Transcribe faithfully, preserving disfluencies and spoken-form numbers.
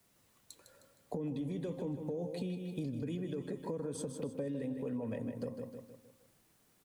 Condivido con pochi il brivido che corre sotto pelle in quel momento.